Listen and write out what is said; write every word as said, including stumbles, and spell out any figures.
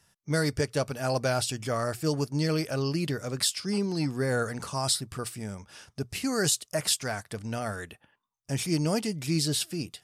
Mary picked up an alabaster jar filled with nearly a liter of extremely rare and costly perfume, the purest extract of nard, and she anointed Jesus' feet,